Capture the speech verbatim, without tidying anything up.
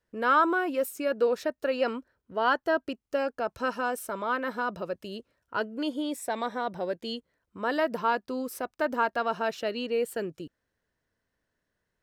नाम यस्य दोषत्रयं वातपित्तकफः समानः भवति अग्निः समः भवति मल धातु सप्तधातवः शरीरे सन्ति